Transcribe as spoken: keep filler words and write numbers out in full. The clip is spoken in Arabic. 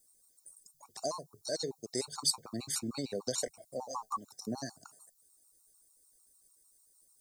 كنت اه كنت قادر كنت جايب خمسة وتمانين في المية وداخل حقوق اقتناع.